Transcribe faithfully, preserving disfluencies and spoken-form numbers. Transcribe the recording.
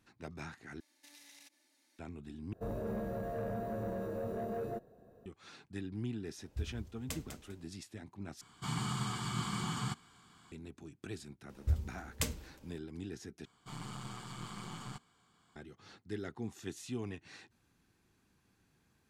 da Bach all'anno del del millesettecentoventiquattro, ed esiste anche una venne poi presentata da Bach nel millesettecento della Confessione